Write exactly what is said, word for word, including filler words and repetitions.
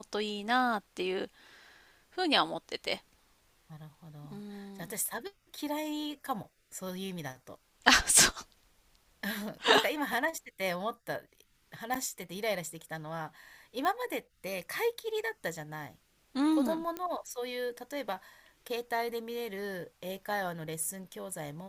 といいなっていうふうには思ってて。なるほど。うじゃあん。私食べ嫌いかも。そういう意味だと。あ、そう。なんか今話してて思った、話しててイライラしてきたのは、今までって買い切りだったじゃない。う子ん。供のそういう例えば携帯で見れる英会話のレッスン教材も